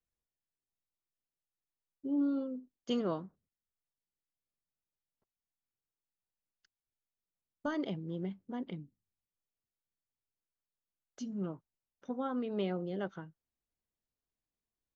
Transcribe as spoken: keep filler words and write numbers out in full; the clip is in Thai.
อืมจริงเหรอบ้านแอมมีไหมบ้านแอมจริงเหรอเพราะว่ามีแมวเนี้ยแหละค่ะ